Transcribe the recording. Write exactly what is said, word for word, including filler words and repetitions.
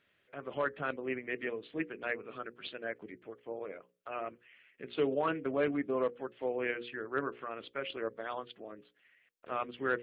I have a hard time believing they'd be able to sleep at night with a one hundred percent equity portfolio. Um, and so one, the way we build our portfolios here at Riverfront, especially our balanced ones, um, is where if